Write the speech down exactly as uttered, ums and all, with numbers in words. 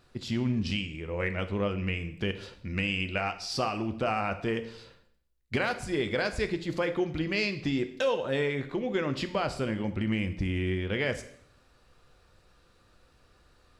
un giro e naturalmente me la salutate. Grazie, grazie che ci fai complimenti. Oh, eh, comunque non ci bastano i complimenti, ragazzi.